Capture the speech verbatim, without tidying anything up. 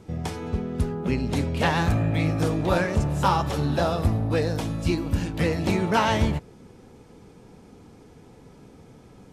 Will you carry the words of love with you? Will you write